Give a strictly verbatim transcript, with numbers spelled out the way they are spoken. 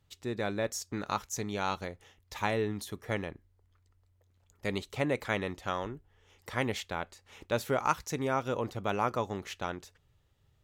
der letzten achtzehn Jahre teilen zu können. Denn ich kenne keinen Town, keine Stadt, das für achtzehn Jahre unter Belagerung stand